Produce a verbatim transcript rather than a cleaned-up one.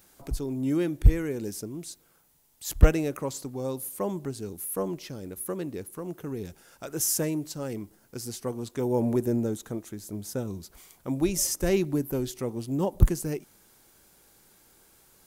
capital new imperialisms spreading across the world from Brazil, from China, from India, from Korea, at the same time as the struggles go on within those countries themselves. And we stay with those struggles not because they're